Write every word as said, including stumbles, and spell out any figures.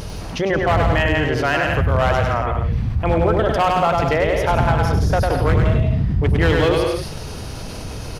Junior Product Manager Designer for Verizon Hobby. And what we're going to talk about today is how to have a successful break-in with your Lowe's